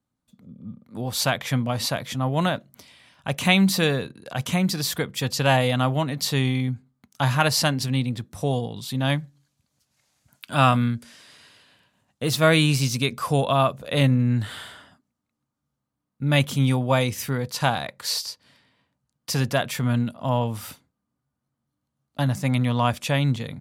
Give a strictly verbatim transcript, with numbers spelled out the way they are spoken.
or section by section. I want to. I came to I came to the scripture today, and I wanted to. I had a sense of needing to pause. You know, um, it's very easy to get caught up in making your way through a text to the detriment of anything in your life changing.